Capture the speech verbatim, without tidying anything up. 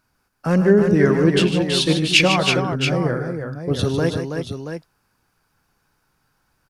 Under the original city charter, the mayor was elected